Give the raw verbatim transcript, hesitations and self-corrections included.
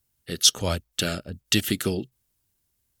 it's quite uh, a difficult